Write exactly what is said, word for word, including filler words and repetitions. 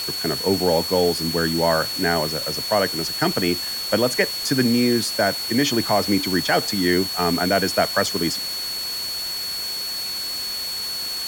kind of overall goals and where you are now as a, as a product and as a company. But let's get to the news that initially caused me to reach out to you, um, and that is that press release.